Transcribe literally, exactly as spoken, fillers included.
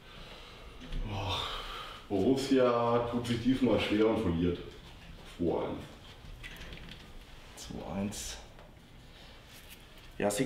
Oh, Borussia tut sich diesmal schwer und verliert. zwei eins. zwei eins. Ja,